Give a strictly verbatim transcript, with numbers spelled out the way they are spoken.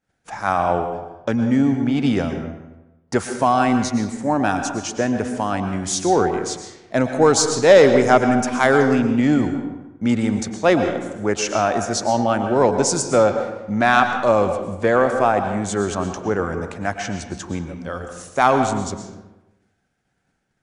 how a new medium defines new formats, which then define new stories. And of course, today we have an entirely new medium to play with, which uh, is this online world. This is the map of verified users on Twitter and the connections between them. There are thousands of